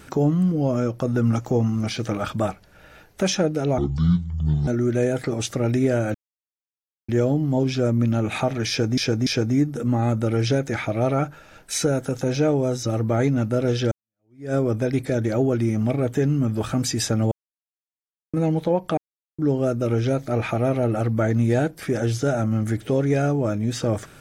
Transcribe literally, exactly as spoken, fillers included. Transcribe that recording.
ويقدم لكم نشرة الأخبار. تشهد العديد من الولايات الأسترالية اليوم موجة من الحر الشديد شديد شديد مع درجات حرارة ستتجاوز أربعين درجة مئوية، وذلك لأول مرة منذ خمس سنوات. من المتوقع أن تبلغ درجات الحرارة الأربعينيات في أجزاء من فيكتوريا ونيو ساوث